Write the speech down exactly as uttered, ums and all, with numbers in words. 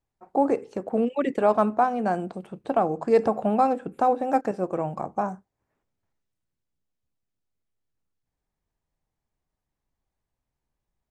닭고기 이렇게 곡물이 들어간 빵이 나는 더 좋더라고. 그게 더 건강에 좋다고 생각해서 그런가 봐.